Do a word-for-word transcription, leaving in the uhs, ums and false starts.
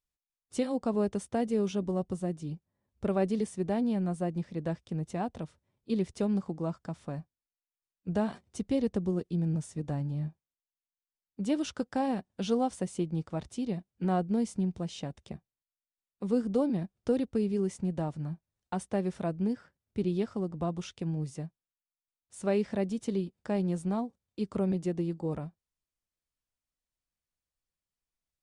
Те, у кого эта стадия уже была позади, проводили свидания на задних рядах кинотеатров или в темных углах кафе. Да, теперь это было именно свидание. Девушка Кая жила в соседней квартире на одной с ним площадке. В их доме Тори появилась недавно, оставив родных, переехала к бабушке Музе. Своих родителей Кай не знал, и кроме деда Егора.